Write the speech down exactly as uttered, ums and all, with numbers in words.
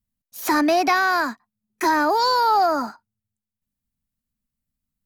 サメだ、ガオー。